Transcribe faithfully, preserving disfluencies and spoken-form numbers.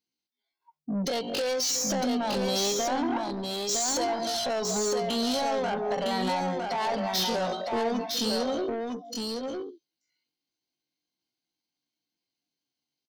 D'aquesta manera s'afavoria l'aprenentatge útil